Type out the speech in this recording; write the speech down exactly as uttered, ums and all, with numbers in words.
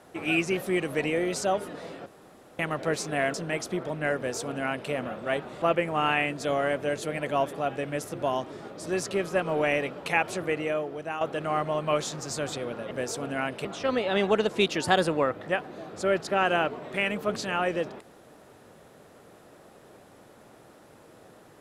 Easy for you to video yourself. Camera person there, it makes people nervous when they're on camera, right? Clubbing lines, or if they're swinging a golf club, they miss the ball. So this gives them a way to capture video without the normal emotions associated with it when they're on camera. Show me, I mean, what are the features? How does it work? Yeah, so it's got a panning functionality that